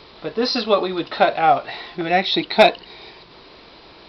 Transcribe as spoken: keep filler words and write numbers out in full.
But this is what we would cut out. We would actually cut